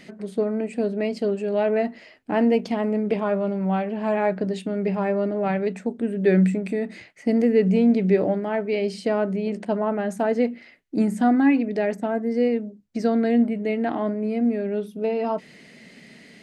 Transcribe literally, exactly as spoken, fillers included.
bu sorunu çözmeye çalışıyorlar ve ben de kendim bir hayvanım var. Her arkadaşımın bir hayvanı var ve çok üzülüyorum. Çünkü senin de dediğin gibi onlar bir eşya değil, tamamen sadece insanlar gibiler. Sadece biz onların dillerini anlayamıyoruz ve